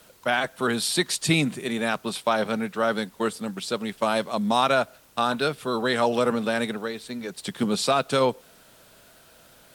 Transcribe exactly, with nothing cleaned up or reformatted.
back for his sixteenth Indianapolis five hundred, driving course number seventy-five, Amada Honda for Rahal Letterman Lanigan Racing. It's Takuma Sato.